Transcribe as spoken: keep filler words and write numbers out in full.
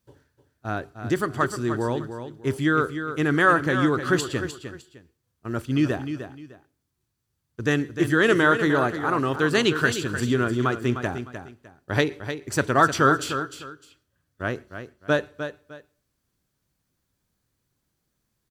uh, in different parts of the world. If you're in America, you are Christian. I don't know if you knew that. But then if you're in America, you're like, I don't know if there's any Christians. You know, you might think that, right? Except at our church, right? But but